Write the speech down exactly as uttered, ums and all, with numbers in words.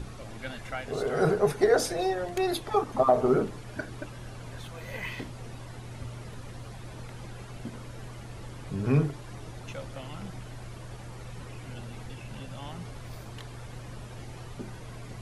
But we're gonna try to start. Eu fiquei assim, meio espantado, viu? Mm-hmm. Choke on.